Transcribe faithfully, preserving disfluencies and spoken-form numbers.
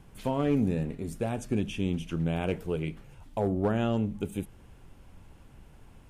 find then is that's going to change dramatically around the